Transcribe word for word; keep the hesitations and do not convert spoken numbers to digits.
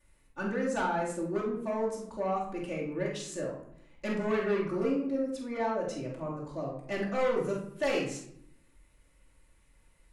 Under his eyes, the wooden folds of cloth became rich silk. Embroidery gleamed in its reality upon the cloak. And oh, the face!